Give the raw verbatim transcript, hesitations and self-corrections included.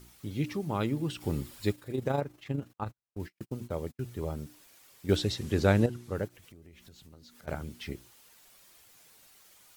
یہ چھُ مایوس کن زِ خریدار چھِنہٕ اتھ کوششہِ کُن توجہ دِوان یۄس أسۍ ڈیزائنر پروڈکٹ کیوریشنس منٛز کران چھِ۔